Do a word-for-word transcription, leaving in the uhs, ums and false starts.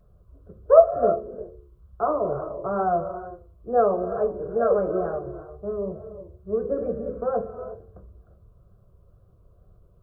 Oh, uh, no, I, not right now. Oh, we're gonna be here first.